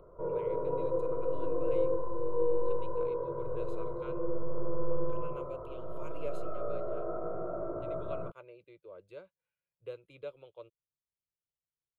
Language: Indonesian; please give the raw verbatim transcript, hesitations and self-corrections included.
Mereka akan direncanakan dengan baik ketika itu berdasarkan makanan nabati yang variasinya banyak. Jadi bukan makannya itu-itu aja dan tidak mengkonsumsi